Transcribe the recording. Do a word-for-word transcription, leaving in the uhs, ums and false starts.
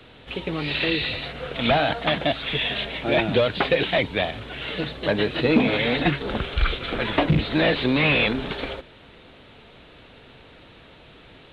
¿Qué que manda ahí? Nada. Don't say like that. But the thing is, business means